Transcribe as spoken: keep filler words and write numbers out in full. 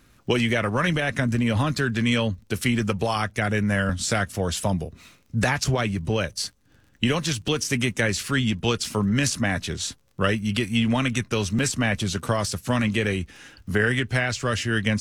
Well, you got a running back on Danielle Hunter. Danielle defeated the block, got in there, sack, force, fumble. That's why you blitz. You don't just blitz to get guys free. You blitz for mismatches, right? You get you want to get those mismatches across the front and get a very good pass rusher against